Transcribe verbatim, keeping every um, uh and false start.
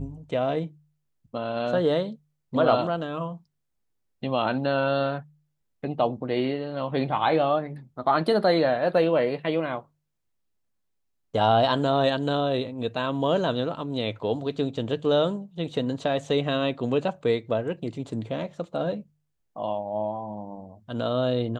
Trời, mà sao vậy? Mở nhưng rộng mà ra nào. nhưng mà anh uh, Sơn Tùng của chị huyền thoại rồi, mà còn anh chết ti rồi, ti của vậy hay chỗ nào? Trời anh ơi, anh ơi, người ta mới làm giám đốc âm nhạc của một cái chương trình rất lớn, chương trình Anh trai Say Hi cùng với Rap Việt và rất nhiều chương trình khác sắp tới. Ồ. Anh ơi,